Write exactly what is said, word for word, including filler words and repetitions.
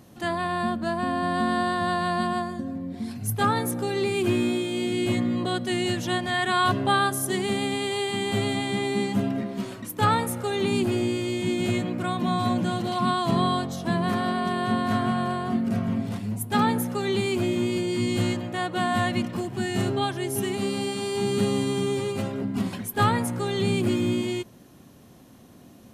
Тебе встань з колін, бо ти вже не раба син. Встань з колін, промов до Бога Отче. Встань з колін, тебе відкупив Божий син. Встань з колін.